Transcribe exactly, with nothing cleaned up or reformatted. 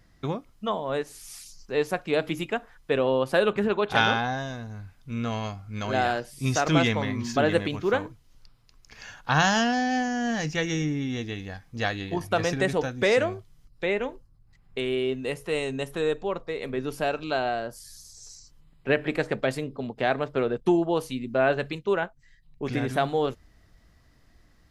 ¿Juego? No, es, es actividad física, pero ¿sabes lo que es el gocha, no? Ah, no, no, ya. Las armas Instrúyeme, con balas de instrúyeme, por pintura. favor. Ah, ya, ya, ya, ya, ya, ya, ya, ya, ya, ya sé lo Justamente que eso, estás diciendo. pero, pero, en este, en este deporte, en vez de usar las réplicas que parecen como que armas, pero de tubos y balas de pintura, Claro. utilizamos